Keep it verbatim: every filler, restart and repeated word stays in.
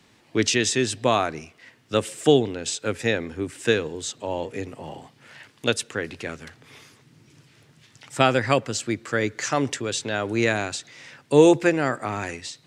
which is his body, the fullness of him who fills all in all. Let's pray together. Father, help us, we pray. Come to us now, we ask. Open our eyes.